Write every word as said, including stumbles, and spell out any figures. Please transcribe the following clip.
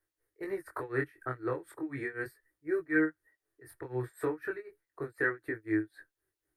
In his college and law school years, Uyghur espoused socially conservative views.